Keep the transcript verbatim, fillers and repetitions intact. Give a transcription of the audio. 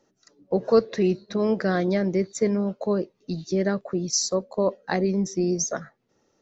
uko tuyitunganya ndetse n'uko igera ku isoko ari nziza